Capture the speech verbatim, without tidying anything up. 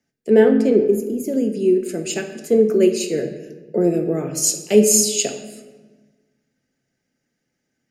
The mountain is easily viewed from Shackleton Glacier or the Ross Ice Shelf.